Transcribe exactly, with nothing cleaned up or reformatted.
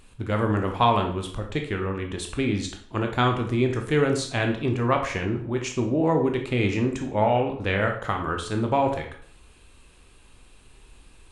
The government of Holland was particularly displeased on account of the interference and interruption which the war would occasion to all their commerce in the Baltic.